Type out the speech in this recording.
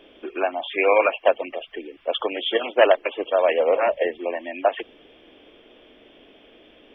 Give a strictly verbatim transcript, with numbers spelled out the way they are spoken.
la nació l'estat on estigui. Les condicions de la classe treballadora és l'element bàsic